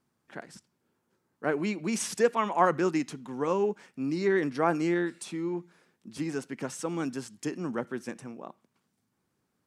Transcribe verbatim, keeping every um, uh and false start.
Christ, right? We, we stiff-arm our ability to grow near and draw near to Jesus because someone just didn't represent him well.